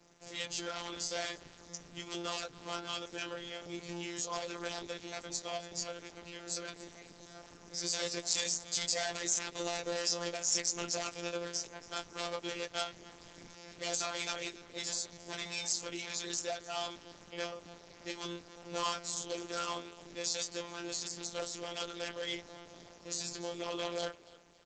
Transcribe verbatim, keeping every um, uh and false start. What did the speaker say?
Future, I want to say, you will not run out of memory, and we can use all the RAM that you have installed inside of the computer, so everything. This is as it's just two terabyte sample library is only about six months after the others. That's not probably it. Um, yeah, sorry, you know, it, it just, what it means for the user is that, um, you know, they will not slow down the system when the system starts to run out of memory. The system will no longer